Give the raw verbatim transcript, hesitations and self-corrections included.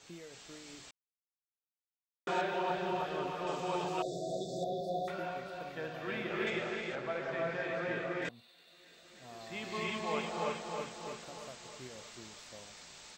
Tier three. Everybody say tier three, so